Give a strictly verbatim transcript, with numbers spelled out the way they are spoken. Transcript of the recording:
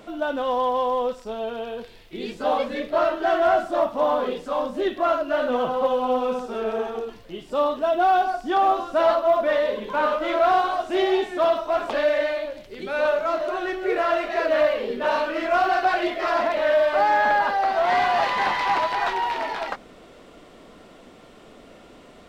La noce, ils sont y par de la enfants, ils sont y par de la noce. Ils sont de la nation Saint-Bobé, ils partiront s'ils sont forcés. Ils meurent entre les pirates et les cadets, ils abriront la barricade.